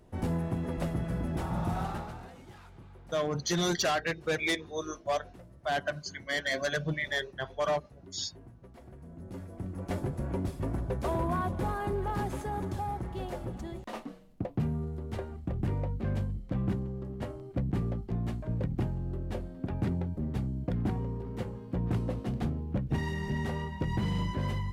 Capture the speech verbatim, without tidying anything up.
The original charted Berlin wool work patterns remain available in a number of books. Oh, I find myself talking to you.